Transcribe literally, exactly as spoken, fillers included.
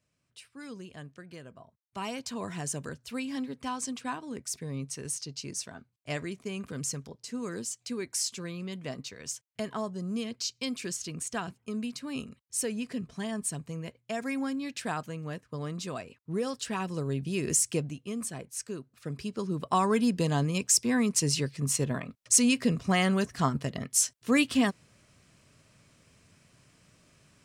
Truly unforgettable. Viator has over three hundred thousand travel experiences to choose from. Everything from simple tours to extreme adventures and all the niche, interesting stuff in between. So you can plan something that everyone you're traveling with will enjoy. Real traveler reviews give the inside scoop from people who've already been on the experiences you're considering. So you can plan with confidence. Free camp.